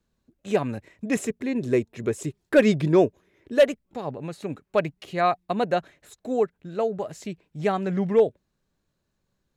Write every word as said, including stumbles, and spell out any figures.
ꯌꯥꯝꯅ ꯗꯤꯁꯤꯄ꯭ꯂꯤꯟ ꯂꯩꯇ꯭ꯔꯤꯕꯁꯤ ꯀꯔꯤꯒꯤꯅꯣ? ꯂꯥꯏꯔꯤꯛ ꯄꯥꯕ ꯑꯃꯁꯨꯡ ꯄꯔꯤꯈ꯭ꯌꯥ ꯑꯃꯗ ꯁ꯭ꯀꯣꯔ ꯂꯧꯕ ꯑꯁꯤ ꯌꯥꯝꯅ ꯂꯨꯕ꯭ꯔꯣ?